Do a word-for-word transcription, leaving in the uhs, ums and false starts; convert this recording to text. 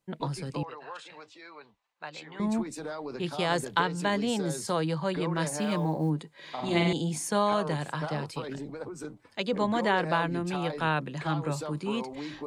آزادی ببخشه. بله، نوح یکی از اولین سایه های مسیح موعود یعنی عیسی در عهد عتیق. اگه با ما در برنامه قبل همراه بودید